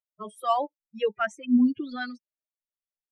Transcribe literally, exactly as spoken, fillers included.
no sol, e eu passei muitos anos